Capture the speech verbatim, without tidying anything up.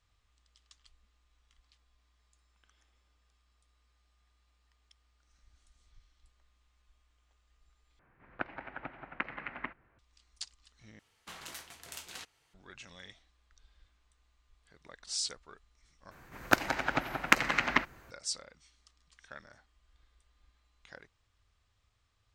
Originally had like a separate or that side kind of kind of